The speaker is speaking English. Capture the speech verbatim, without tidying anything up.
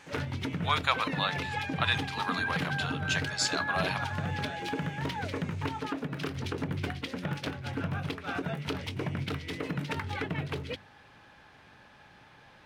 Woke up at, like, I didn't deliberately wake up to check this out, but I haven't.